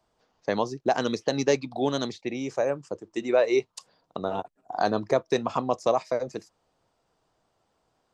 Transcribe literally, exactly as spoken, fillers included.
فاهم قصدي؟ لا انا مستني ده يجيب جون انا مشتريه، فاهم؟ فتبتدي بقى ايه، انا انا مكابتن محمد صلاح، فاهم؟ في